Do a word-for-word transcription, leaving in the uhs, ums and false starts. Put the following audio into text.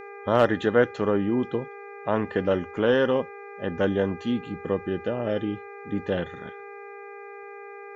Ma ricevettero aiuto anche dal clero e dagli antichi proprietari di terre.